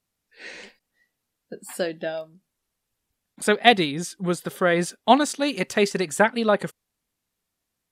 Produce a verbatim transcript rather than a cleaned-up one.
That's so dumb. So Eddie's was the phrase, honestly, it tasted exactly like a